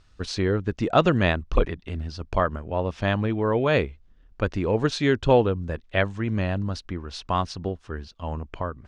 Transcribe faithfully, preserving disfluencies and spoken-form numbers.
overseer that the other man put it in his apartment while the family were away. But the overseer told him that every man must be responsible for his own apartment.